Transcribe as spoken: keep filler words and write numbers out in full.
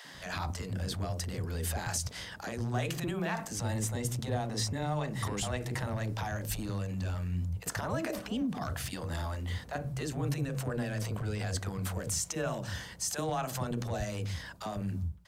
I hopped in as well today really fast. I like the new map design. It's nice to get out of the snow, and I like the kind of like pirate feel, and um, it's kind of like a theme park feel now, and that is one thing that Fortnite I think really has going for it. Still, still a lot of fun to play. Um,